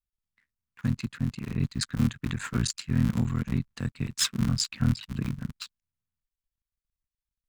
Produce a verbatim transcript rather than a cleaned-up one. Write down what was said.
twenty twenty-eight is going to be the first year in over eight decades we must cancel the event.